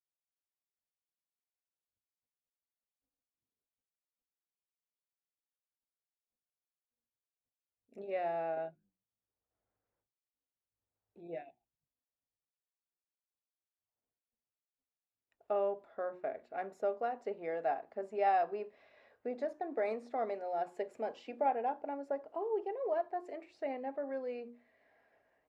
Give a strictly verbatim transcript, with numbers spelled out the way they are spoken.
Yeah, yeah. Oh, perfect. I'm so glad to hear that. Because yeah, we've we've just been brainstorming the last six months. She brought it up and I was like, "Oh, you know what? That's interesting. I never really